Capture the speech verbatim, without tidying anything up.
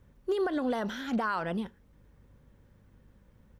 นี่มันโรงแรมห้าดาวนะเนี่ย